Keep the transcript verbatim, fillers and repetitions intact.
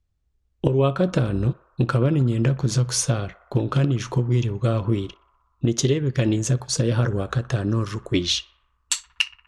Olwakataano nkaba ninyenda kuza kusaara konka nijuka obwire bwahwire. Nikireebeka ninza kuzayo aha Rwakataano oru rukwija.